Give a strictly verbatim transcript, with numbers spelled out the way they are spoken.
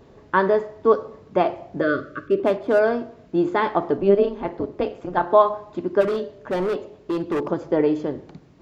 understood that the architectural design of the building had to take Singapore geographical climate into consideration.